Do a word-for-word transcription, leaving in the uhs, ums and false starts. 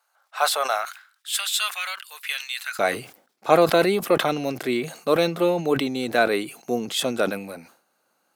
हासनआ स्वच्छ भारत अभियाननि थाखाय भारतारि प्रधान मन्त्रि नरेन्द्र मदिनि दारै मुं थिसनजादोंमोन।